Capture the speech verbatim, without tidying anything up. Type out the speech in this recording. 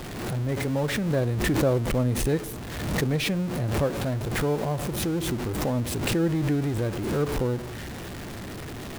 I make a motion that in two thousand twenty-six, commission and part-time patrol officers who perform security duties at the airport